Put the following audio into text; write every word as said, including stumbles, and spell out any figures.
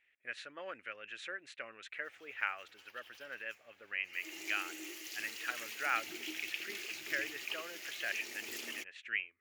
In a Samoan village, a certain stone was carefully housed as the representative of the rain-making god, and in time of drought, its priests carried the stone in procession and dipped it in a stream.